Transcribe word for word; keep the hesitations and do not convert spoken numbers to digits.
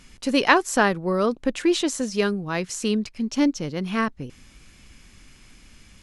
To the outside world, Patricius's young wife seemed contented and happy.